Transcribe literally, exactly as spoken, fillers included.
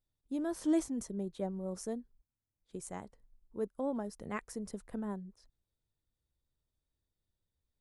"You must listen to me, Jem Wilson," she said, with almost an accent of command.